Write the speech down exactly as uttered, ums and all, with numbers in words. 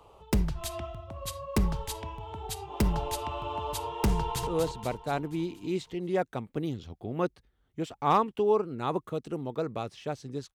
ٲس برطانوی ایسٹ انڈیا کمپنی ہٕنٛز حکوٗمت، یۄس عام طور ناوٕ خٲطرٕ مۄغل بادشاہ سٕنٛدِس